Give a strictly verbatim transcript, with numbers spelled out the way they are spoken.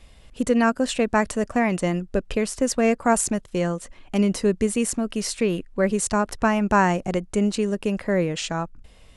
He did not go straight back to the Clarendon, but pierced his way across Smithfield, and into a busy smoky street, where he stopped by and by at a dingy-looking courier's shop.